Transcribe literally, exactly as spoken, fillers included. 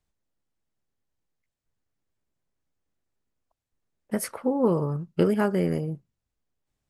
That's cool. Billie Holiday.